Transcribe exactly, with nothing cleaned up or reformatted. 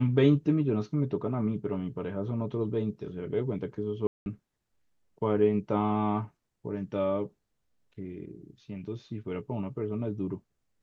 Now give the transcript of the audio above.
veinte millones que me tocan a mí, pero a mi pareja son otros veinte. O sea, me doy cuenta que esos son cuarenta cuarenta que siento si fuera para una persona es duro.